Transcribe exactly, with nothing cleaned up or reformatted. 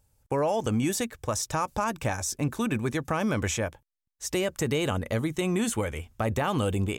For all the music plus top podcasts included with your Prime membership. Stay up to date on everything newsworthy by downloading the